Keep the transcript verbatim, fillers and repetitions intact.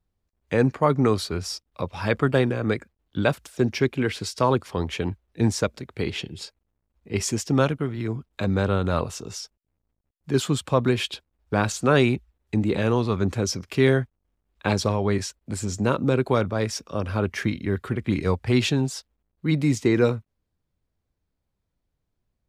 and prognosis of hyperdynamic left ventricular systolic function in septic patients, a systematic review and meta-analysis. This was published last night in the Annals of Intensive Care. As always, this is not medical advice on how to treat your critically ill patients. Read these data